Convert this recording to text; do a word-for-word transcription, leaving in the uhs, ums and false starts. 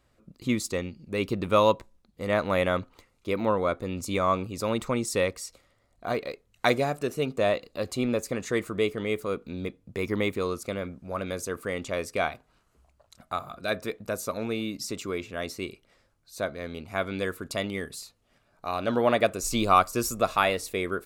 Houston. They could develop in Atlanta, get more weapons. Young, he's only twenty-six. I I have to think that a team that's going to trade for Baker Mayfield, Baker Mayfield is going to want him as their franchise guy. Uh, that that's the only situation I see. So I mean, have him there for ten years. Uh, number one, I got the Seahawks. This is the highest favorite